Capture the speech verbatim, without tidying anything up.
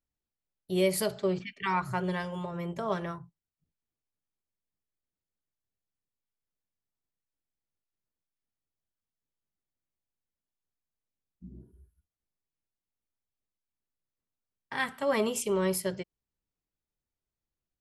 ¿Y de eso estuviste trabajando en algún momento o no? Ah, está buenísimo eso. te-